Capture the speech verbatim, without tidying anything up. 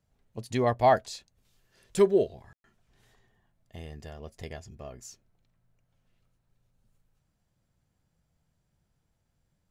let's do our part. To war. And uh, let's take out some bugs.